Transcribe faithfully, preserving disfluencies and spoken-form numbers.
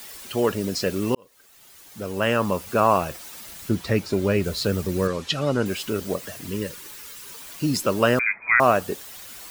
toward him and said, "Look, the Lamb of God who takes away the sin of the world." John understood what that meant. He's the Lamb of God that